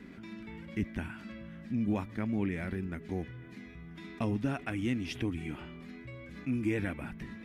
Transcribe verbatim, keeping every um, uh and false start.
Eta guakamolearen dako. Hau da haien historioa. Gera bat.